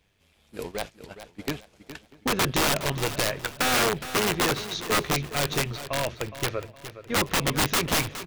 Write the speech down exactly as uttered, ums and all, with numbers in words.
Little rap, little rap, be good, be good. With a deer on the deck, all previous stalking outings are forgiven. You're probably thinking,